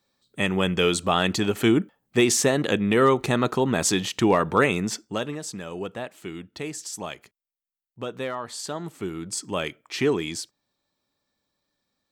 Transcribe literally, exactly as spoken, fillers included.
And when those bind to the food, they send a neurochemical message to our brains letting us know what that food tastes like. But there are some foods, like chilies,